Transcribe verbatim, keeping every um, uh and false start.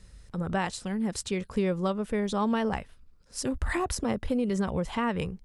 I'm a bachelor and have steered clear of love affairs all my life, so perhaps my opinion is not worth having.